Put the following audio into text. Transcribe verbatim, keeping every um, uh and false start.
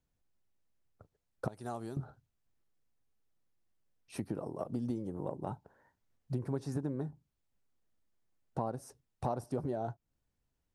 Kanki ne yapıyorsun? Şükür Allah. Bildiğin gibi valla. Dünkü maçı izledin mi? Paris. Paris diyorum ya.